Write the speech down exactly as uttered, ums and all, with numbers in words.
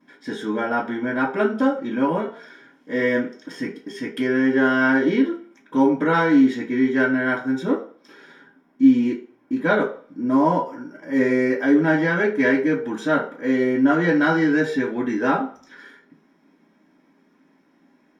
Se sube a la primera planta y luego eh, se, se quiere ya ir, compra y se quiere ir ya en el ascensor. Y, y claro, no eh, hay una llave que hay que pulsar. Eh, no había nadie de seguridad.